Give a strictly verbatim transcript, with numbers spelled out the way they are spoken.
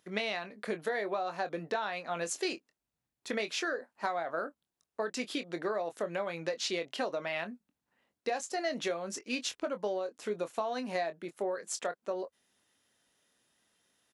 man could very well have been dying on his feet. To make sure, however, or to keep the girl from knowing that she had killed a man, Destin and Jones each put a bullet through the falling head before it struck the